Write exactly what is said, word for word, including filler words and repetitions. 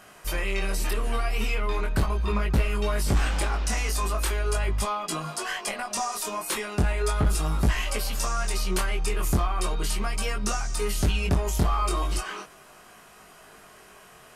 Vader, still right here on the coke with my day ones. Got pesos, I feel like Pablo, and I ball, so I feel like Lonzo. If she fine, then she might get a follow, but she might get blocked if she don't swallow.